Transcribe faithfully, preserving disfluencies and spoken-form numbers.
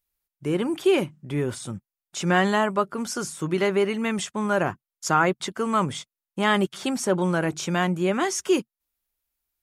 Derim ki, diyorsun, çimenler bakımsız, su bile verilmemiş bunlara, sahip çıkılmamış. Yani kimse bunlara çimen diyemez ki.